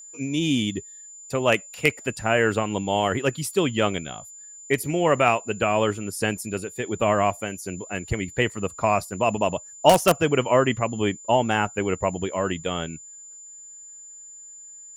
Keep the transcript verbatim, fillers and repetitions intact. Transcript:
need to like kick the tires on Lamar. He, like he's still young enough. It's more about the dollars and the cents and does it fit with our offense and and can we pay for the cost and blah, blah, blah, blah. All stuff they would have already probably, all math they would have probably already done